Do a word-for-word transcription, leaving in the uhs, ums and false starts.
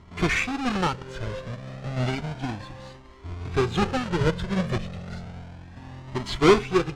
verschiedene Markenzeichen im Leben Jesus. Die Versuchung gehört zu den wichtigsten. Den zwölfjährigen